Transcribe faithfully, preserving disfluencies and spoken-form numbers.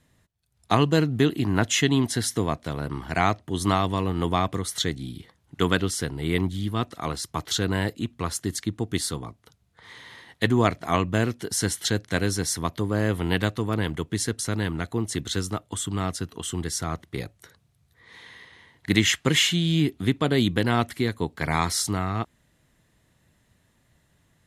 Albert byl i nadšeným cestovatelem, rád poznával nová prostředí. Dovedl se nejen dívat, ale spatřené i plasticky popisovat. Eduard Albert sestře Tereze Svatové v nedatovaném dopise psaném na konci března osmnáct set osmdesát pět. Když prší, vypadají Benátky jako krásná